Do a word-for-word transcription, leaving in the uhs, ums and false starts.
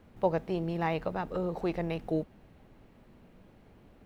ปกติมีอะไรก็แบบเออคุยกันในกลุ่ม